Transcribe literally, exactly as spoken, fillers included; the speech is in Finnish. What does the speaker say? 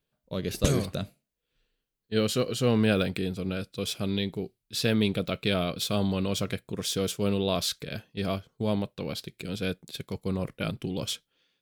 oikeastaan Joo. yhtään. Joo, se, se on mielenkiintoinen, että olisihan niinku se, minkä takia Sammon osakekurssi olisi voinut laskea ihan huomattavastikin, on se, että se koko Nordean tulos